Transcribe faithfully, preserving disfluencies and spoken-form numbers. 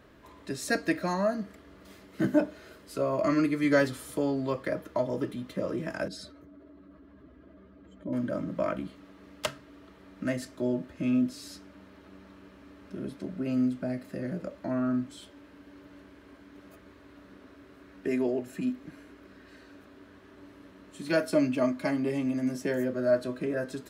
Decepticon. So I'm going to give you guys a full look at all the detail he has. Just going down the body. Nice gold paints. There's the wings back there, the arms. Big old feet. She's got some junk kind of hanging in this area, but that's okay. That's just